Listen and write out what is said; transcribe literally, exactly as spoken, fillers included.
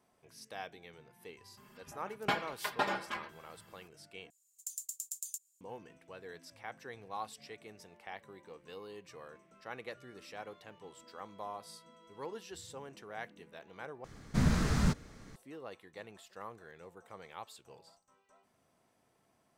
stabbing him in the face. That's not even what I was focused on when I was playing this game. Moment, whether it's capturing lost chickens in Kakariko Village or trying to get through the Shadow Temple's drum boss, the world is just so interactive that no matter what, you feel like you're getting stronger and overcoming obstacles.